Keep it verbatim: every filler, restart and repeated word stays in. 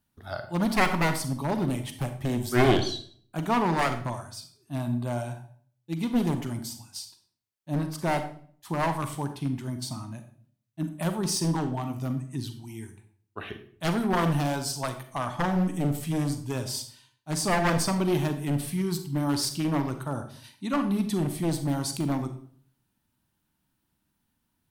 Let me talk about some Golden Age pet peeves. Please. I go to a lot of bars, and uh, they give me their drinks list. And it's got twelve or fourteen drinks on it. And every single one of them is weird. Right. Everyone has, like, our home infused this. I saw when somebody had infused maraschino liqueur. You don't need to infuse maraschino liqueur.